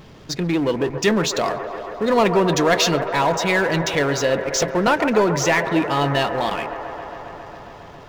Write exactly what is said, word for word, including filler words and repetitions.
is going to be a little bit dimmer star. We're going to want to go in the direction of Altair and Tarazed, except we're not going to go exactly on that line.